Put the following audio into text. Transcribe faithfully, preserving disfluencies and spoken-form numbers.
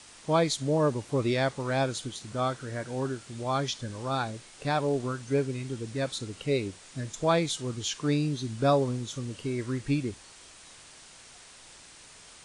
Twice more before the apparatus which the doctor had ordered from Washington arrived, cattle were driven into the depths of the cave, and twice were the screams and bellowings from the cave repeated.